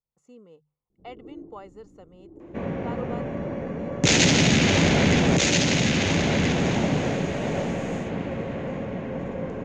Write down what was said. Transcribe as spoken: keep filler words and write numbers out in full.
اسی میں Edwin Poyser سمیت کاروباری